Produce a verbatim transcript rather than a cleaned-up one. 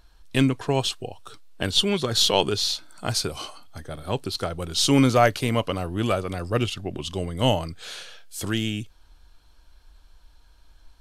in the crosswalk. And as soon as I saw this, I said, oh, I got to help this guy. But as soon as I came up and I realized and I registered what was going on, three